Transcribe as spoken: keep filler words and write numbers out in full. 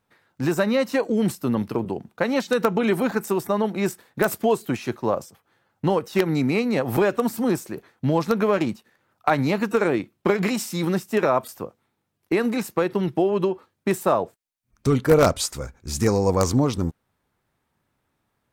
для занятия умственным трудом. Конечно, это были выходцы в основном из господствующих классов. Но, тем не менее, в этом смысле можно говорить о некоторой прогрессивности рабства. Энгельс по этому поводу писал: «Только рабство сделало возможным